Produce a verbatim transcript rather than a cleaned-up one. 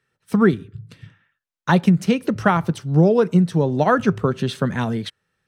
Three, I can take the profits, roll it into a larger purchase from AliExpress.